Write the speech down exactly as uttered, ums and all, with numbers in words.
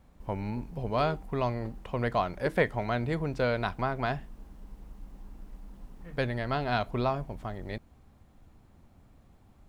ผมผมว่าคุณลองทนไปก่อนเอฟเฟกต์ของมันที่คุณเจอหนักมากไหมเป็นยังไงบ้างอ่ะคุณเล่าให้ผมฟังอีกนิด